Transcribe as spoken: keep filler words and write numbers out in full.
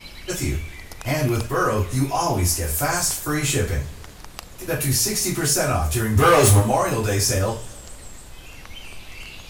with you. And with Burrow, you always get fast, free shipping. Get up to sixty percent off during Burrow's Memorial Day sale